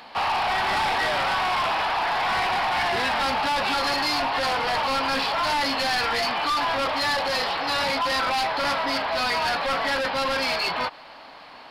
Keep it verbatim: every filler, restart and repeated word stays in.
Il vantaggio dell'Inter con Schneider, in contropiede Schneider ha trafitto il portiere Pavarini.